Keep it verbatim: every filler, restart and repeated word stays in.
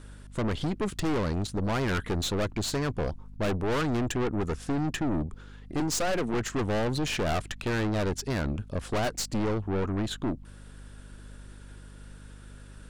From a heap of tailings, the miner can select a sample by boring into it with a thin tube, inside of which revolves a shaft carrying at its end a flat steel rotary scoop.